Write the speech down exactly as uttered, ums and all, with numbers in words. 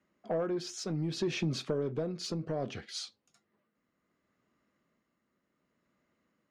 artists and musicians for events and projects.